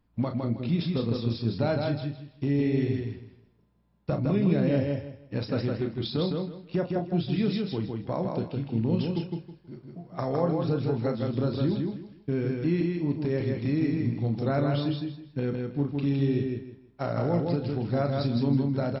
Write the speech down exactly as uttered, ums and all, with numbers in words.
uma conquista da sociedade, e tamanha é esta repercussão que há poucos dias foi pauta aqui conosco a Ordem dos Advogados do Brasil e o T R D encontraram-se porque a Ordem dos Advogados, em nome da